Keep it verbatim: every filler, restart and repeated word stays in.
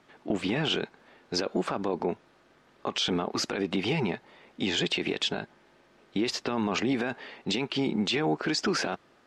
uwierzy, zaufa Bogu, otrzyma usprawiedliwienie i życie wieczne. Jest to możliwe dzięki dziełu Chrystusa,